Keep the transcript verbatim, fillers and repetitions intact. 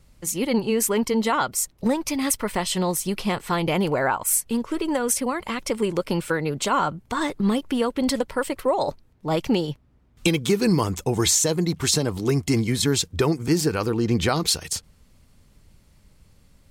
You didn't use LinkedIn Jobs. LinkedIn has professionals you can't find anywhere else, including those who aren't actively looking for a new job, but might be open to the perfect role, like me. In a given month, over seventy percent of LinkedIn users don't visit other leading job sites.